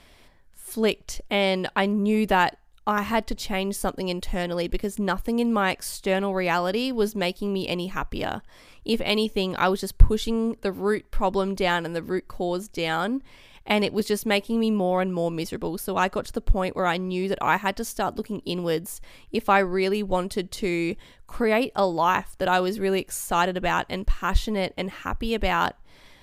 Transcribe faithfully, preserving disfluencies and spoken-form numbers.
flicked, and I knew that I had to change something internally because nothing in my external reality was making me any happier. If anything, I was just pushing the root problem down and the root cause down, and it was just making me more and more miserable. So I got to the point where I knew that I had to start looking inwards if I really wanted to create a life that I was really excited about and passionate and happy about.